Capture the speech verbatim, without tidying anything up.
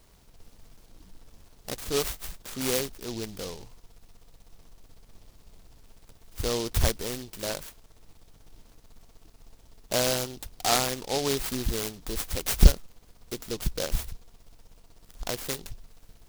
Active create a window. So type in glass, and I'm always using this texture. It looks best, I think.